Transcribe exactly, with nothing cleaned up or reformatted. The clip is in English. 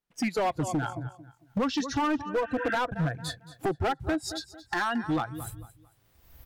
His office now, where she's trying to work up an appetite for breakfast and life.